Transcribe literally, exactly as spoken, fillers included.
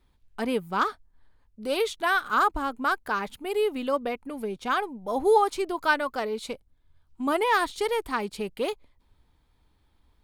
અરે વાહ! દેશના આ ભાગમાં કાશ્મીરી વિલો બેટનું વેચાણ બહુ ઓછી દુકાનો કરે છે. મને આશ્ચર્ય થાય છે કે